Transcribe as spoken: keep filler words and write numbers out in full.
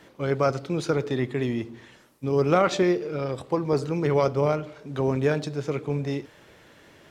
او عبادتونو سره تېرې کړې وي. نو لاړ شئ خپل مظلوم هېوادوال ګاونډیان چې د سره کوم دي